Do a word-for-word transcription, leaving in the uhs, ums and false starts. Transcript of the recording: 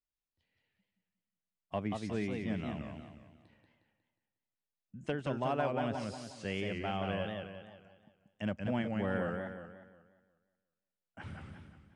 Obviously, Obviously you, know, you know, there's, there's a lot, a lot I want to say, say about it, and a point, point where, where